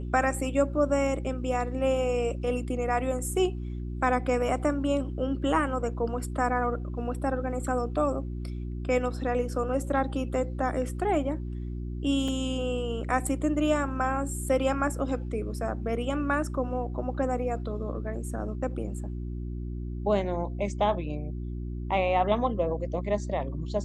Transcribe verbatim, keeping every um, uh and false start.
para así yo poder enviarle el itinerario en sí, para que vea también un plano de cómo estar, cómo estar organizado todo, que nos realizó nuestra arquitecta Estrella, y así tendría más, sería más objetivo, o sea, verían más cómo, cómo quedaría todo organizado. ¿Qué piensas? Bueno, está bien. Eh, hablamos luego que tengo que ir a hacer algo. Muchas